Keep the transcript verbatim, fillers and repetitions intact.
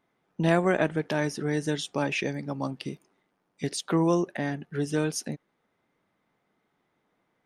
Never advertise razors by shaving a monkey; it's cruel and results in